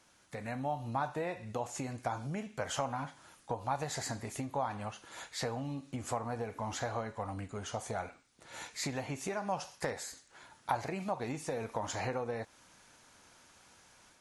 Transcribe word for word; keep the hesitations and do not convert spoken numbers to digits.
tenemos más de doscientas mil personas con más de sesenta y cinco años, según informe del Consejo Económico y Social. Si les hiciéramos test al ritmo que dice el consejero de